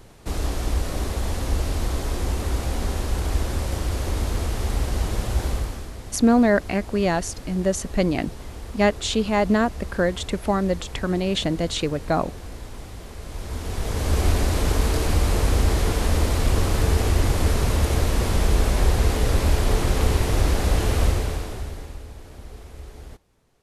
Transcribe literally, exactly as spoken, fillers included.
Smilner acquiesced in this opinion, yet she had not the courage to form the determination that she would go.